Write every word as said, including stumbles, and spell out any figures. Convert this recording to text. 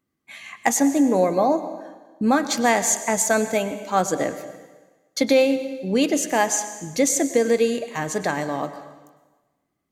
as something normal, much less as something positive. Today, we discuss disability as a dialogue.